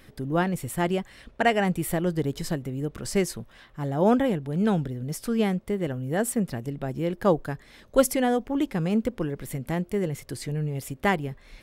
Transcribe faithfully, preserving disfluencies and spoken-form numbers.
Tuluá necesaria para garantizar los derechos al debido proceso, a la honra y al buen nombre de un estudiante de la Unidad Central del Valle del Cauca, cuestionado públicamente por el representante de la institución universitaria,